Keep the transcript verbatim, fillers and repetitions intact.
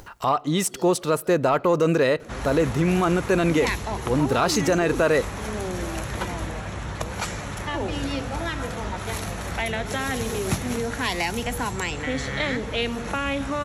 ಆ East coast ರಸ್ತೆ ದಾಟೋದಂದ್ರೆ ತಲೆ ಧಿಮ್ ಅನ್ನತ್ತೆ ನನಗೆ. ಒಂದ್ ರಾಶಿ ಜನ ಇರ್ತಾರೆ.